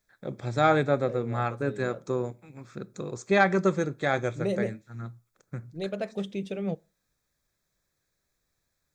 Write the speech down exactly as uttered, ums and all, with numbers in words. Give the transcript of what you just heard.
फंसा देता था तो सही बात है, मारते थे, सही अब बात है। तो फिर तो उसके आगे तो फिर क्या कर नहीं सकता है नहीं इंसान अब। नहीं, पता कुछ टीचरों में